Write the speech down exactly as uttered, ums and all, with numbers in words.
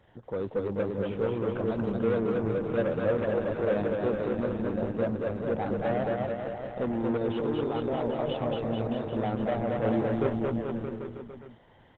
كويسة جدا في الشغل، وكمان من دول الفرق دولة يعني تقدر مثلا تعمل تأثير عندها الشغل اللي عندها وأشهر الشغلات اللي عندها زي